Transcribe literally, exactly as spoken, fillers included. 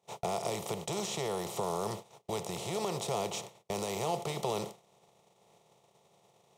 uh, a fiduciary firm with the human touch, and they help people in